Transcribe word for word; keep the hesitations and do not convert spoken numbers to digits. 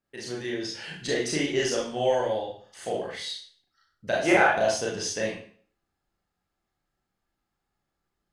It's with you. Is J T is a moral force. That's yeah. the, that's the distinct